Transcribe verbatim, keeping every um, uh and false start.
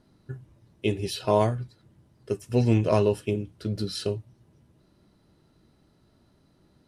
in his heart that wouldn't allow him to do so.